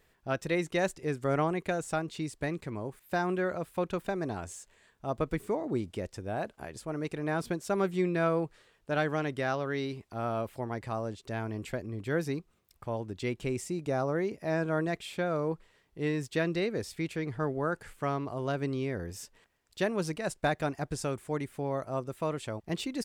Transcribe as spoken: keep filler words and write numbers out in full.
Uh, today's guest is Veronica Sanchez-Bencomo, founder of Fotofeminas. Uh, but before we get to that, I just want to make an announcement. Some of you know that I run a gallery uh, for my college down in Trenton, New Jersey, called the J K C Gallery. And our next show is Jen Davis, featuring her work from eleven years. Jen was a guest back on episode forty-four of The Photo Show, and she